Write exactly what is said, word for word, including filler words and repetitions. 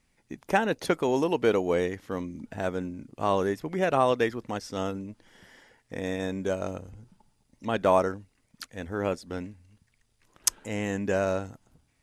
it kind of took a little bit away from having holidays. But we had holidays with my son and uh, my daughter and her husband. And uh,